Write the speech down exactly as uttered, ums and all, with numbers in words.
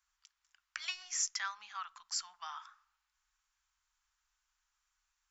Please tell me how to cook soba.